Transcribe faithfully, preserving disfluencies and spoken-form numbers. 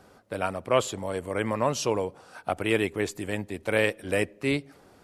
dell'anno prossimo e vorremmo non solo aprire questi ventitré letti,